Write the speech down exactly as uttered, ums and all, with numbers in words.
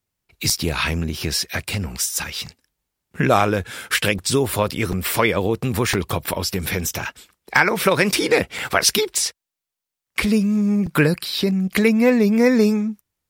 ist ihr heimliches Erkennungszeichen. Lale streckt sofort ihren feuerroten Wuschelkopf aus dem Fenster. »Hallo Florentine, was gibt's?« »Kling, Glöckchen, klingelingeling«,